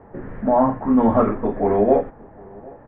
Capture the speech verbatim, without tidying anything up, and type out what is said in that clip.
マークのあるところを